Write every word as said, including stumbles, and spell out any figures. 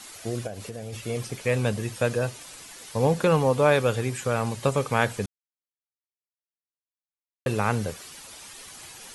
مين بعد كده ماشي يمسك ريال مدريد فجأة، فممكن الموضوع يبقى غريب شوية. أنا متفق معاك في اللي عندك.